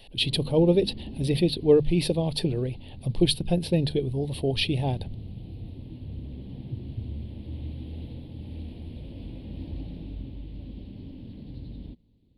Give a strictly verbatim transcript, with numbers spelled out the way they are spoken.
but she took hold of it as if it were a piece of artillery and pushed the pencil into it with all the force she had.